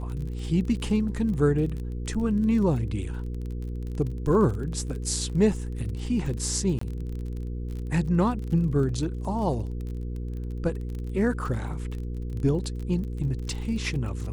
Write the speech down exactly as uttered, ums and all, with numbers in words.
he became converted to a new idea. The birds that Smith and he had seen had not been birds at all, but aircraft built in imitation of them.